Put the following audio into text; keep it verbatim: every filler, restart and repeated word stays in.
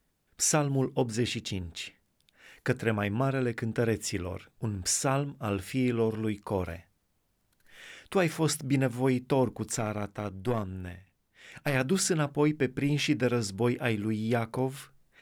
Psalmul optzeci și cinci. Către mai marele cântăreților, un psalm al fiilor lui Core. Tu ai fost binevoitor cu țara ta, Doamne, ai adus înapoi pe prinșii de război ai lui Iacov,